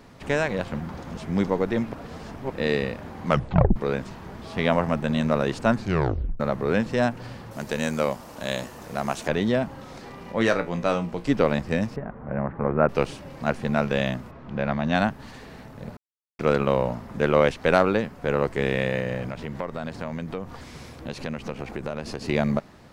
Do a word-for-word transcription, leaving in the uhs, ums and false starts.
Queda, que ya son es muy poco tiempo. Eh, prudencia. Sigamos manteniendo la distancia, la prudencia, manteniendo eh, la mascarilla. Hoy ha repuntado un poquito la incidencia, veremos los datos al final de, de la mañana, eh, dentro de lo, de lo esperable, pero lo que nos importa en este momento es que nuestros hospitales se sigan